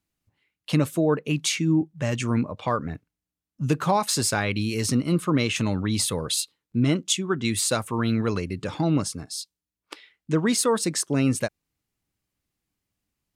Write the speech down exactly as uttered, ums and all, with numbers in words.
can afford a two-bedroom apartment. The Cough Society is an informational resource meant to reduce suffering related to homelessness. The resource explains that